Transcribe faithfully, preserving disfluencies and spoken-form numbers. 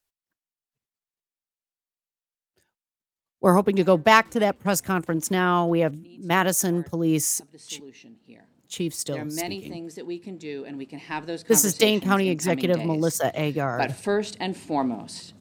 We're hoping to go back to that press conference now. We have Madison Police of the solution here. Chief still There are many speaking. things that we can do, and we can have those conversations. This is Dane County Executive Melissa Agar. But first and foremost,